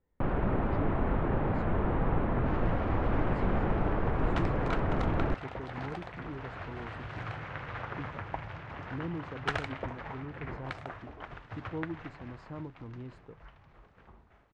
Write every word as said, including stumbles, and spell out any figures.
Odmoriti i raspoložiti. Ipak, nemoj zaboraviti na trenutak zastati i povući se na samotno mjesto